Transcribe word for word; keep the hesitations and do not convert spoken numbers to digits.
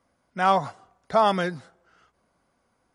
Now, Tom had